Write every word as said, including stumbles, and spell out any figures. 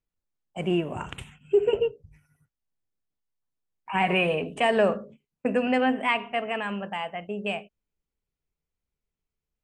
अरे वाह। अरे चलो, तुमने बस एक्टर का नाम बताया था, ठीक है।